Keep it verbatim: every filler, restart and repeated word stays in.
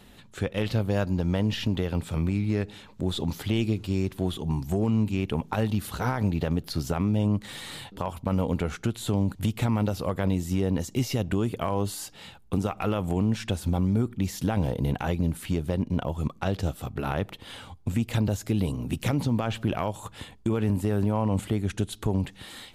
für älter werdende Menschen, deren Familie, wo es um Pflege geht, wo es um Wohnen geht, um all die Fragen, die damit zusammenhängen, braucht man eine Unterstützung. Wie kann man das organisieren? Es ist ja durchaus unser aller Wunsch, dass man möglichst lange in den eigenen vier Wänden auch im Alter verbleibt. Und wie kann das gelingen? Wie kann zum Beispiel auch über den Senioren- und Pflegestützpunkt